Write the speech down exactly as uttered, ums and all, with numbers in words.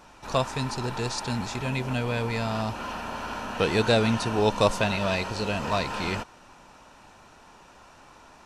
off into the distance. You don't even know where we are, but you're going to walk off anyway because I don't like you.